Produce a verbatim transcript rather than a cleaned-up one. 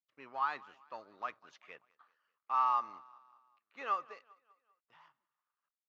I mean, why I just don't like this kid. Um, you know, they,